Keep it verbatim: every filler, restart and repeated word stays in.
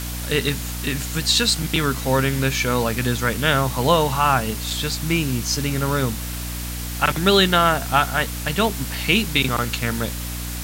if, if it's just me recording this show like it is right now, hello, hi, it's just me sitting in a room. I'm really not, I, I, I don't hate being on camera.